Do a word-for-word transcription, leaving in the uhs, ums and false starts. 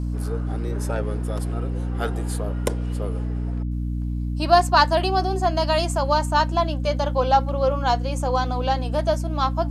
आणि साहेबांचं असणार हार्दिक स्वागत। ही बस पाथर्डीमधून संध्याकाळी सव्वा सात ला निघते तर कोल्हापूरवरून रात्री सव्वा नऊ ला निघत असून माफक